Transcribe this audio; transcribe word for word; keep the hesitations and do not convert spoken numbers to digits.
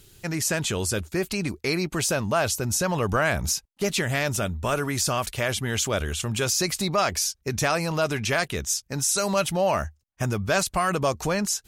and essentials at fifty to eighty percent less than similar brands. Get your hands on buttery soft cashmere sweaters from just sixty bucks, Italian leather jackets, and so much more. And the best part about Quince,